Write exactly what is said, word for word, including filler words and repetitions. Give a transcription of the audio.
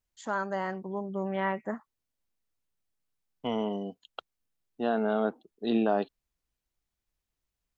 Şu anda yani bulunduğum yerde. Hmm. Yani evet illa ki